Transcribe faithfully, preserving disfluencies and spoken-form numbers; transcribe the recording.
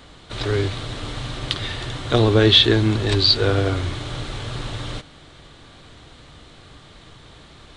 through. Elevation is uh,